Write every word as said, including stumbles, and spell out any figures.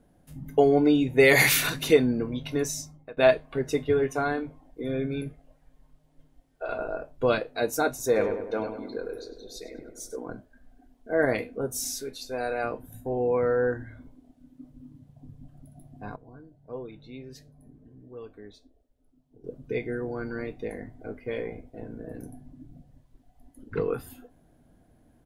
only their fucking weakness at that particular time. You know what I mean? Uh, but it's not to say I don't use others. It's just saying that's the one. All right, let's switch that out for that one. Holy Jesus, Willikers. There's a bigger one right there. Okay, and then go with